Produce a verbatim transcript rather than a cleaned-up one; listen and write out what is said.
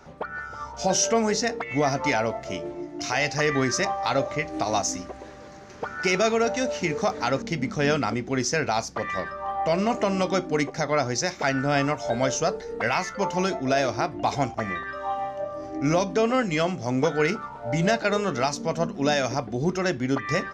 ষষ্ঠম হৈছে গুৱাহাটী আৰক্ষী ঠায়ে ঠায়ে বহিছে আৰক্ষীৰ তালাচী কেইবাগৰাকীও শীৰ্ষ আৰক্ষী বিষয়াও নামি পৰিছে ৰাজপথত তন্ন তন্নকৈ পৰীক্ষা কৰা হৈছে সান্ধ্য আইনৰ সময়ছোৱাত ৰাজপথলৈ ওলাই অহা বাহনসমূহ লকডাউনৰ নিয়ম ভংগ কৰি বিনা কাৰণত ৰাজপথত ওলাই অহা বহুতৰে বিৰুদ্ধে